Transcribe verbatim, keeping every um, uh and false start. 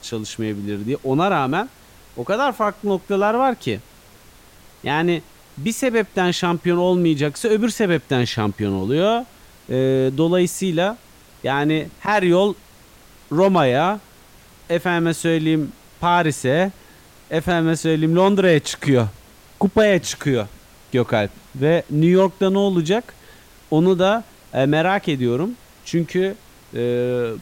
çalışmayabilir diye. Ona rağmen o kadar farklı noktalar var ki. Yani bir sebepten şampiyon olmayacaksa öbür sebepten şampiyon oluyor. Ee, dolayısıyla yani her yol Roma'ya, efendime söyleyeyim Paris'e, efendime söyleyeyim Londra'ya çıkıyor. Kupaya çıkıyor Gökalp. Ve New York'ta ne olacak? Onu da e, merak ediyorum. Çünkü e,